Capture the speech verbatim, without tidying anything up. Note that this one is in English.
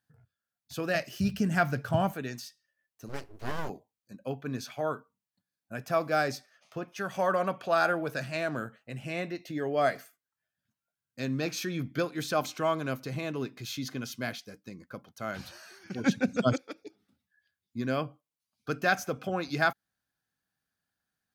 so that he can have the confidence to let go and open his heart. And I tell guys, put your heart on a platter with a hammer and hand it to your wife. And make sure you've built yourself strong enough to handle it, because she's going to smash that thing a couple times. You know? But that's the point. You have